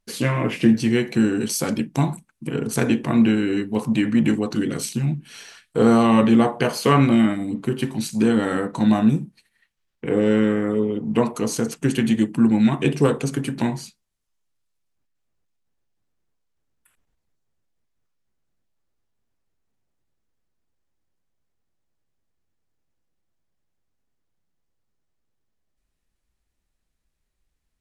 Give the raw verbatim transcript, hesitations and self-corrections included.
Je te dirais que ça dépend. Euh, ça dépend de votre début, de votre relation, euh, de la personne euh, que tu considères euh, comme amie. Euh, donc, c'est ce que je te dirais pour le moment. Et toi, qu'est-ce que tu penses?